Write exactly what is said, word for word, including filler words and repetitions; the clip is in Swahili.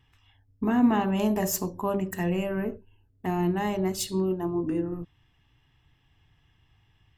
Mama ameenda sokoni Kalerwe na wanaye Nashimu na Mubiru.